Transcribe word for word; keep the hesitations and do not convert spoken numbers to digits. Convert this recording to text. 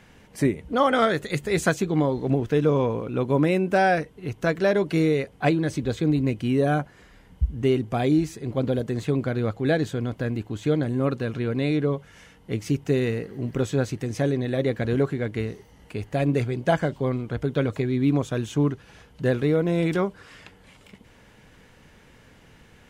Sí, no, no, es, es así como, como usted lo, lo comenta. Está claro que hay una situación de inequidad del país en cuanto a la atención cardiovascular, eso no está en discusión. Al norte del Río Negro existe un proceso asistencial en el área cardiológica que, que está en desventaja con respecto a los que vivimos al sur del Río Negro.